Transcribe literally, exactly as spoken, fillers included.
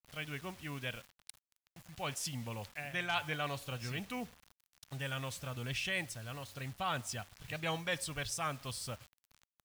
tra i due computer un po' il simbolo eh. della, della nostra gioventù, sì. della nostra adolescenza, della nostra infanzia, perché abbiamo un bel Super Santos